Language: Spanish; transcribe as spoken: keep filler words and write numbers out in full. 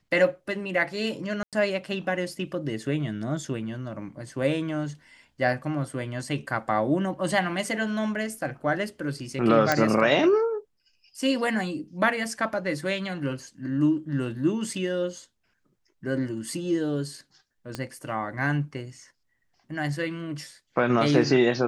Pero pues mira que yo no sabía que hay varios tipos de sueños, ¿no? Sueños norm- sueños, ya como sueños en capa uno. O sea, no me sé los nombres tal cuales, pero sí sé que hay Los varias capas. R E M, Sí, bueno, hay varias capas de sueños, los, lu- los lúcidos, los lucidos, los extravagantes. Bueno, eso hay muchos. pues Y no sé hay, si eso